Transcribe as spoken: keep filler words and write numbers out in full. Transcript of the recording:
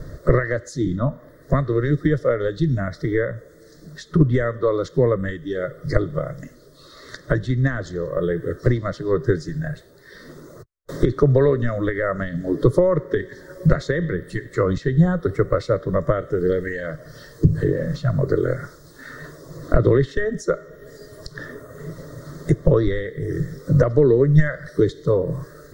ragazzino, quando venivo qui a fare la ginnastica studiando alla scuola media Galvani, al ginnasio, alla prima, seconda, terza ginnasio. E con Bologna ho un legame molto forte, da sempre ci, ci ho insegnato, ci ho passato una parte della mia eh, diciamo della adolescenza, e poi è, eh, da Bologna questo